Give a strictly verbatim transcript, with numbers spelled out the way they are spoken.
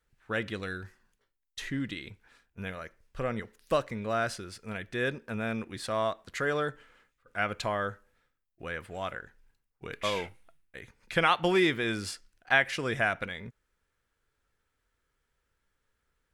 regular two D. And they were like, put on your fucking glasses. And then I did. And then we saw the trailer for Avatar Way of Water, which oh. I cannot believe is actually happening.